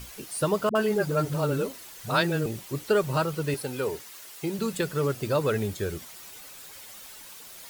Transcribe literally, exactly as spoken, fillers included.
సమకాలీన గ్రంథాలలో ఆయనను ఉత్తర భారతదేశంలో హిందూ చక్రవర్తిగా వర్ణించారు.